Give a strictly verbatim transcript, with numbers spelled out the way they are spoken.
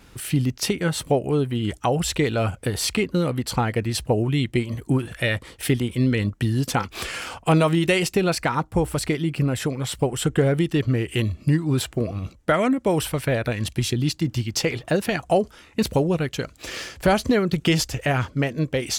fileterer sproget, vi afskæller skindet, og vi trækker de sproglige ben ud af fileten med en bidetang. Og når vi i dag stiller skarpt på forskellige generationers sprog, så gør vi det med en nyudsprungen børnebogsforfatter, en specialist i digital adfærd og en sprogredaktør. Førstnævnte gæst er manden bag